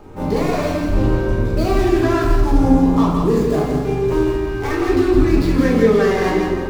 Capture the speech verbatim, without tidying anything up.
In the school of wisdom, and would you greet you in your land?